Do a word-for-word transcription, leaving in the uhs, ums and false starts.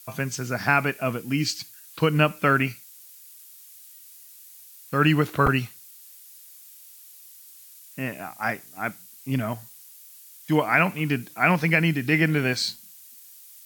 offense has a habit of at least putting up thirty. thirty with Purdy. And I, I, you know, do I don't need to, I don't think I need to dig into this.